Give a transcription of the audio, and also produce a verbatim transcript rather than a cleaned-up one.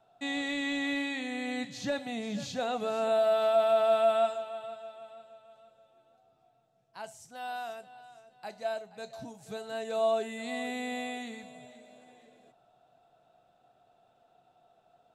چه شود اصلا اگر به کوفه نیایی